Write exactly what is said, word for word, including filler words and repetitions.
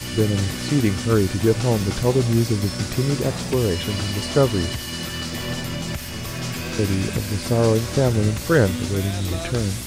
then in an exceeding hurry to get home to tell the news of the continued explorations and discoveries. Pity of the sorrowing family and friends awaiting the return